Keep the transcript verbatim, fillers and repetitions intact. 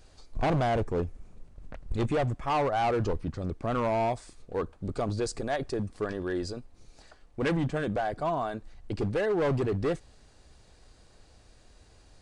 automatically. If you have a power outage, or if you turn the printer off, or it becomes disconnected for any reason, whenever you turn it back on, it could very well get a diff